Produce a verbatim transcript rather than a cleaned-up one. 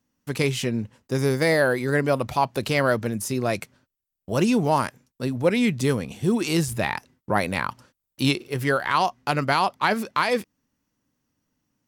that they're there, you're going to be able to pop the camera open and see, like, what do you want? Like, what are you doing? Who is that right now? If you're out and about, I've, I've